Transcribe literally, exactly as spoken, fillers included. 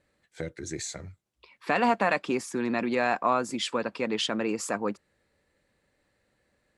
fertőzéssel. Fel lehet erre készülni, mert ugye az is volt a kérdésem része, hogy